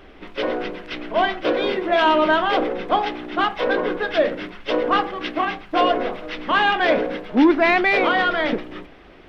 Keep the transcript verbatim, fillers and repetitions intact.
Going easy, Alabama. Don't stop, Mississippi. Possum Point, Georgia. Miami. Who's Amy? Miami.